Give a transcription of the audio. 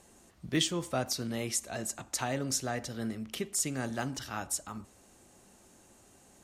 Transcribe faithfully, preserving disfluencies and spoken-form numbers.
Bischof war zunächst als Abteilungsleiterin im Kitzinger Landratsamt